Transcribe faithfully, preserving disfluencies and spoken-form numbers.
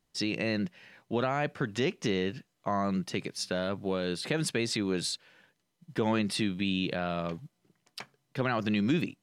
Spacey. And what I predicted on Ticket Stub was Kevin Spacey was going to be uh, coming out with a new movie.